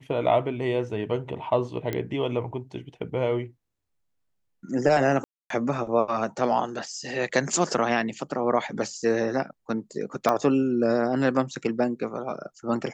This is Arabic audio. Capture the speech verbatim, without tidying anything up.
في الالعاب اللي هي زي بنك الحظ والحاجات دي، ولا ما كنتش بتحبها قوي؟ لا لا، انا كنت بحبها بقى طبعا، بس كانت فتره يعني فتره وراح. بس لا، كنت كنت على طول انا اللي بمسك البنك في في بنك